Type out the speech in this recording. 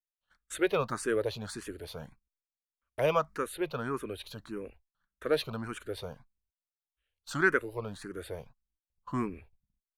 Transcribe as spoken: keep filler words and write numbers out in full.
すべての達成を私に伏せしてください。誤ったすべての要素の蓄積を正しく飲み干してください。優れた心にしてください。ふむ。